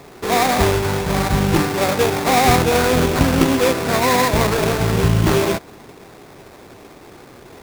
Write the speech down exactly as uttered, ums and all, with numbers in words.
but it's harder to ignore it.